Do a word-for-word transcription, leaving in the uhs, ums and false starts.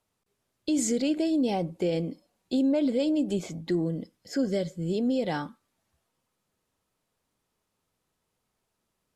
Izri d ayen iɛeddan, imal d ayen i d-iteddun, tudert d imira.